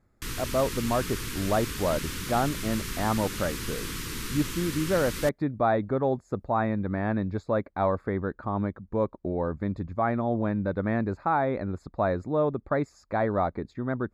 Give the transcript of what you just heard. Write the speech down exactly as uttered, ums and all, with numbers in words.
About the market's lifeblood, gun and ammo prices. You see, these are affected by good old supply and demand, and just like our favorite comic book or vintage vinyl, when the demand is high and the supply is low, the price skyrockets. You remember